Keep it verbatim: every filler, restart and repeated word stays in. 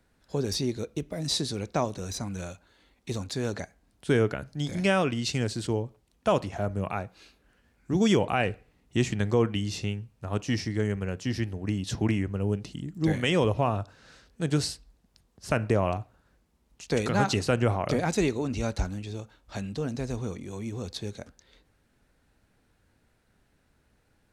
或者是一个一般世俗的道德上的一种罪恶感。罪恶感，你应该要厘清的是说，到底还有没有爱？如果有爱，也许能够厘清，然后继续跟原本的继续努力处理原本的问题。如果没有的话，那就是散掉了，对，赶快解散就好了。对啊，这里有个问题要谈论，就是说，很多人在这会有犹豫，会有罪恶感。